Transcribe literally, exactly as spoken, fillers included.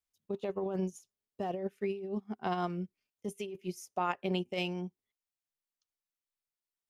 whichever one's better for you, um, to see if you spot anything